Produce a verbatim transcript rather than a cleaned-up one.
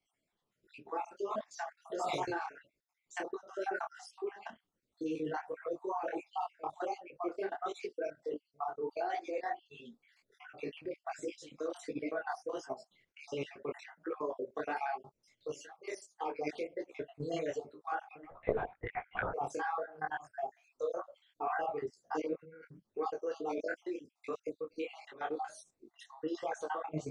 Riguardo la basura y la coloco ahí afuera de mi cuarto en la noche y durante la madrugada llegan y que tienen pasillos y todo se llevan las cosas. Eh, por ejemplo, para pues antes había gente que venía desde tu cuarto, ¿no? Las sábanas y todo. Ahora pues hay un cuarto de la grande y yo tengo que llevar las cobijas, sábanas